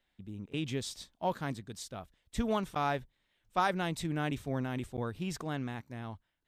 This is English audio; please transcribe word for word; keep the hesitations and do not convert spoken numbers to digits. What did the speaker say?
being ageist, all kinds of good stuff. two one five, five nine two, nine four nine four. He's Glenn Macnow.